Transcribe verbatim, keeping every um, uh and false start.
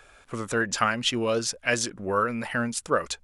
For the third time she was, as it were, in the heron's throat.